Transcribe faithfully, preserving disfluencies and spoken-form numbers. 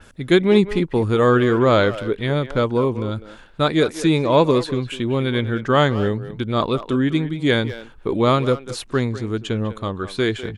A good many people had already arrived, but Anna Pavlovna, not yet seeing all those whom she wanted in her drawing-room, did not let the reading begin, but wound up the springs of a general conversation.